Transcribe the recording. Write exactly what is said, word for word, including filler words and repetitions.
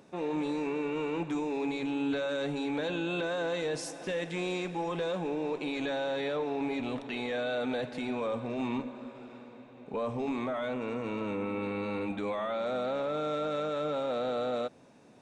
من دون الله من لا يستجيب له إلى يوم القيامة وهم وهم عن دعائهم